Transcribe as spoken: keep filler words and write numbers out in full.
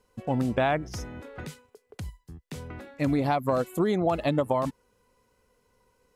forming bags. And we have our three in one end of arm